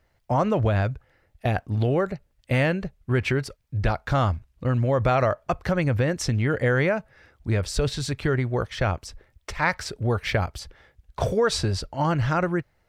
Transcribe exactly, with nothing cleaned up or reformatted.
on the web at lord and richards dot com. Learn more about our upcoming events in your area. We have Social Security workshops, tax workshops, courses on how to re-